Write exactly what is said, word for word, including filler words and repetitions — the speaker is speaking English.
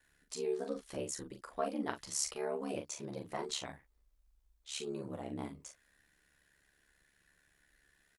Dear little face would be quite enough to scare away a timid adventure. She knew what I meant.